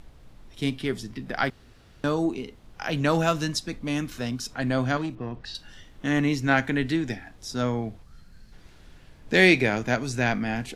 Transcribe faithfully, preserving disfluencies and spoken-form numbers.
I can't care if it, I know it, I know how Vince McMahon thinks. I know how he books, and he's not going to do that. So there you go. That was that match.